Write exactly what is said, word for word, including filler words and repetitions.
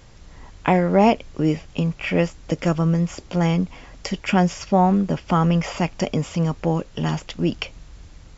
I read with interest the government's plan to transform the farming sector in Singapore last week